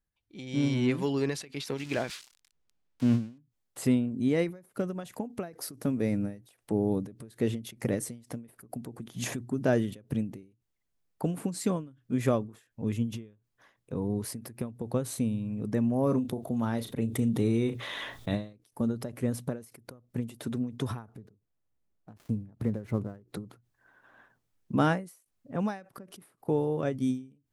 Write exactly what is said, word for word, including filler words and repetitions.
e Uhum. evoluiu nessa questão de gráfico. Uhum. Sim, e aí vai ficando mais complexo também, né? Tipo, depois que a gente cresce, a gente também fica com um pouco de dificuldade de aprender como funcionam os jogos hoje em dia. Eu sinto que é um pouco assim, eu demoro um pouco mais para entender, é, que quando eu tô criança parece que tu aprende tudo muito rápido, assim, aprender a jogar e tudo. Mas é uma época que ficou ali,